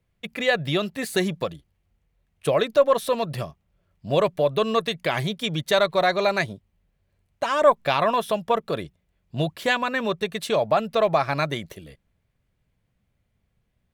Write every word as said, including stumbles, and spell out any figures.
ପ୍ରତିକ୍ରିୟା ଦିଅନ୍ତି ସେହିପରି। ଚଳିତ ବର୍ଷ ମଧ୍ୟ ମୋର ପଦୋନ୍ନତି କାହିଁକି ବିଚାର କରାଗଲା ନାହିଁ, ତା'ର କାରଣ ସମ୍ପର୍କରେ ମୁଖିଆମାନେ ମୋତେ କିଛି ଅବାନ୍ତର ବାହାନା ଦେଇଥିଲେ।